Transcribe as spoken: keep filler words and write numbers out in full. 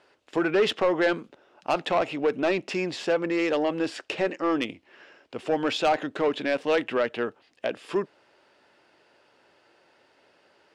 For today's program, I'm talking with nineteen seventy-eight alumnus Ken Ernie, the former soccer coach and athletic director at Fruit.